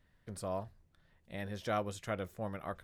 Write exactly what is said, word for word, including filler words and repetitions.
Arkansas, and his job was to try to form an Arkansas